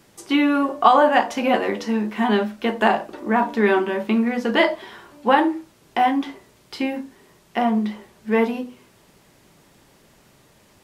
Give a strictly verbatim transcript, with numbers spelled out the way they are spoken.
Let's do all of that together to kind of get that wrapped around our fingers a bit. One and two and ready.